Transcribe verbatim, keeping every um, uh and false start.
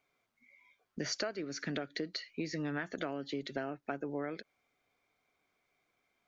The study was conducted using a methodology developed by the World